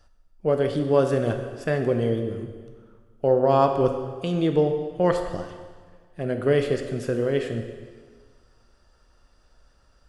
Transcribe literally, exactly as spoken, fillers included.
whether he was in a sanguinary mood, or robbed with amiable horseplay and a gracious consideration.